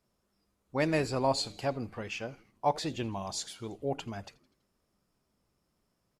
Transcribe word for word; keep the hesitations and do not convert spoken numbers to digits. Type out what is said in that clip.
When there is a loss of cabin pressure, oxygen masks will automatically